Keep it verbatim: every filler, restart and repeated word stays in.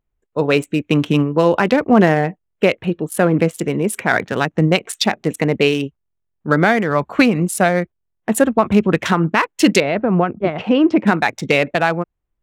always be thinking, well, I don't want to get people so invested in this character. Like the next chapter is going to be Ramona or Quinn. So I sort of want people to come back to Deb and want yeah. keen to come back to Deb, but I want